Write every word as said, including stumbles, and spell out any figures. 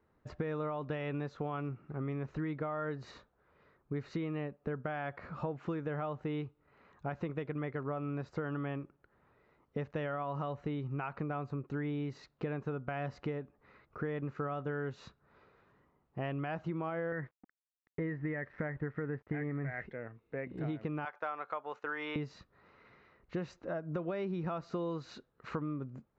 It's Baylor all day in this one. I mean, the three guards, we've seen it. They're back. Hopefully they're healthy. I think they can make a run in this tournament if they are all healthy, knocking down some threes, get into the basket, creating for others. And Matthew Meyer is the X factor for this team. X factor, big time. He can knock down a couple threes. Just uh, the way he hustles from